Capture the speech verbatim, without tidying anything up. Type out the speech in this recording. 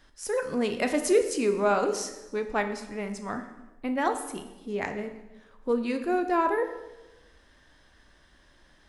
Certainly, if it suits you, Rose, replied Mister Dinsmore. And Elsie, he added, will you go, daughter?